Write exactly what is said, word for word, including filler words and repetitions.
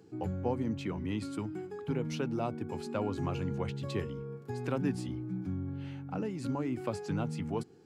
Opowiem Ci o miejscu, które przed laty powstało z marzeń właścicieli, z tradycji, ale i z mojej fascynacji włoską.